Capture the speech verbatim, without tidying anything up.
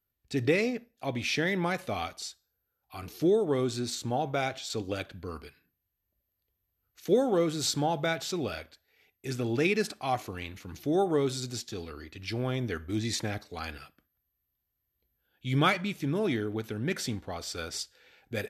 Today, I'll be sharing my thoughts on Four Roses Small Batch Select Bourbon. Four Roses Small Batch Select is the latest offering from Four Roses Distillery to join their boozy snack lineup. You might be familiar with their mixing process that